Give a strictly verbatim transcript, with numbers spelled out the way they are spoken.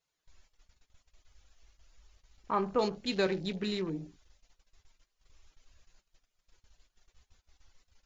Антон, пидор ебливый.